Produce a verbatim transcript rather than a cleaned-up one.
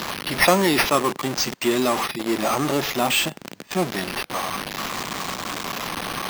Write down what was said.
Die Zange ist aber prinzipiell auch für jede andere Flasche verwendbar.